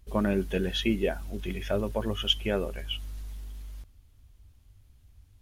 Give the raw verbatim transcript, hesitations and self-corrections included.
con el telesilla utilizado por los esquiadores.